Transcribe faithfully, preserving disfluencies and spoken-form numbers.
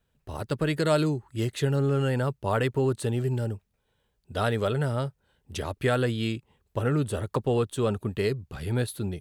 పాత పరికరాలు ఏ క్షణంలోనైనా పాడైపోవచ్చని విన్నాను. దాని వలన జాప్యాలయ్యి, పనులు జరక్కపోవచ్చు అనుకుంటే భయమేస్తుంది.